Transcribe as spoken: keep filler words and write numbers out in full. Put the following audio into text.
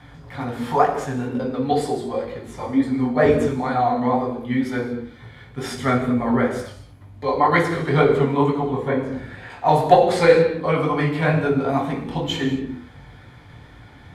kind of flexing and, and the muscles working. So I'm using the weight of my arm rather than using the strength of my wrist. But my wrist could be hurt from another couple of things. I was boxing over the weekend and, and I think punching